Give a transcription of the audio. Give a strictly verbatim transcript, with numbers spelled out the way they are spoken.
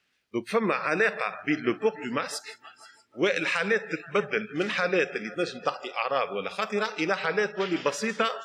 دونك فما علاقه بين لو بور دو ماسك والحالات تتبدل من حالات اللي تنجم تعطي اعراض ولا خطره الى حالات تولي بسيطه